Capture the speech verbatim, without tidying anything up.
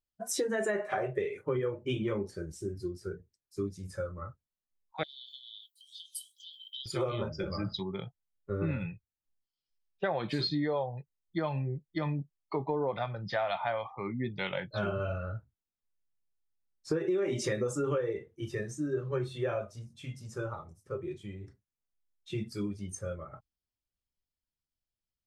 那现在在台北会用应用程式租车租机车吗？会，用应用程式租的。嗯，嗯像我就是用用用 Gogoro 他们家的，还有和运的来租。呃，所以因为以前都是会，以前是会需要机去机车行特别去去租机车嘛。